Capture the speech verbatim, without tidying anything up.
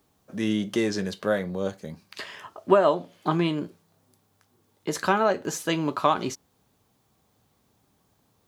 the gears in his brain working. Well, I mean, it's kind of like this thing McCartney